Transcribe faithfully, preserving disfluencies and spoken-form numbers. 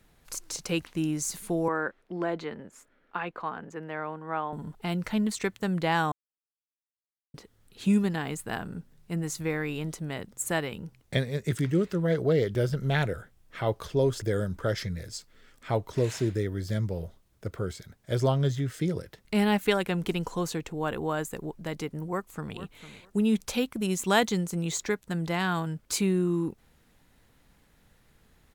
t- to take these four legends, icons in their own realm, and kind of strip them down, humanize them in this very intimate setting. And if you do it the right way, it doesn't matter how close their impression is, how closely they resemble the person, as long as you feel it. And I feel like I'm getting closer to what it was that w- that didn't work for me. Work for me. When you take these legends and you strip them down to